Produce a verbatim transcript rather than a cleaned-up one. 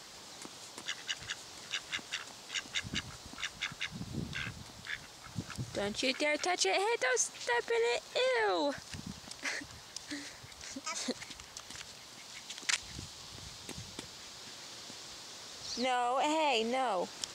Don't you dare touch it. Hey, don't step in it. Ew. No, hey, no.